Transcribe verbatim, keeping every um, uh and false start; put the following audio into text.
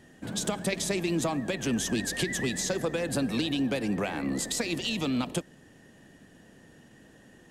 Stocktake savings on bedroom suites, kid suites, sofa beds, and leading bedding brands. Save even up to...